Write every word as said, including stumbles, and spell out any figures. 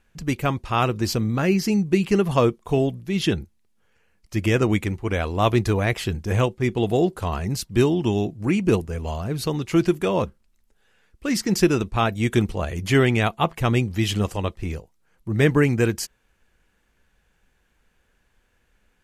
to become part of this amazing beacon of hope called Vision. Together we can put our love into action to help people of all kinds build or rebuild their lives on the truth of God. Please consider the part you can play during our upcoming Visionathon appeal, remembering that it's